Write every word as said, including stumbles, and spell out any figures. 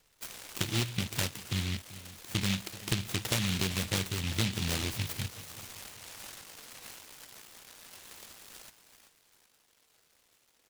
geebnet hat für, für den Punkt zu kommen, in dem wir heute sind in der Wissenschaft.